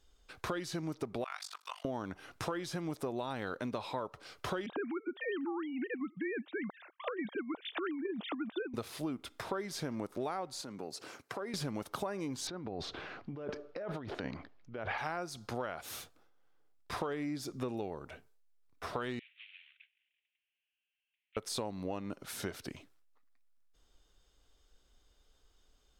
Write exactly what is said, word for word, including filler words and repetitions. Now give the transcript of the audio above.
Praise him with the blast of the horn. Praise him with the lyre and the harp. Praise him with the tambourine and with dancing. Praise him with stringed instruments and the flute. Praise him with loud cymbals. Praise him with clanging cymbals. Let everything that has breath praise the Lord. Praise. That's Psalm one fifty.